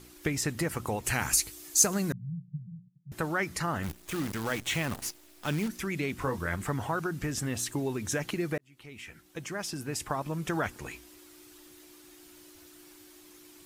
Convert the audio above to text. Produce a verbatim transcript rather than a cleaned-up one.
face a difficult task, selling the at the right time through the right channels. A new three-day program from Harvard Business School Executive Education addresses this problem directly.